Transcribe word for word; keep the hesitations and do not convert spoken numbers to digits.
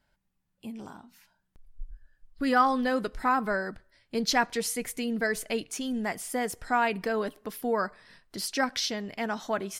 in love. We all know the proverb in chapter sixteen, verse eighteen, that says, "Pride goeth before destruction, and a haughty